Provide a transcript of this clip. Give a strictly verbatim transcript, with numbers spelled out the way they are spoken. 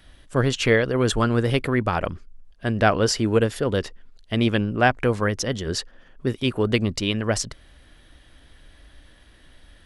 For his chair there was one with a hickory bottom, and doubtless he would have filled it, and even lapped over its edges, with equal dignity in the recitation.